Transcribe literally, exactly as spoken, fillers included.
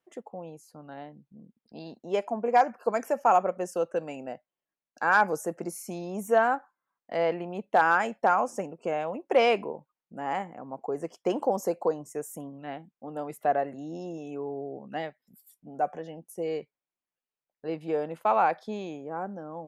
com isso, né? E, e é complicado, porque como é que você fala pra pessoa também, né? Ah, você precisa é, limitar e tal, sendo que é um emprego, né? É uma coisa que tem consequência, sim, né? O não estar ali, o, né? Não dá pra gente ser leviano e falar que, ah, não,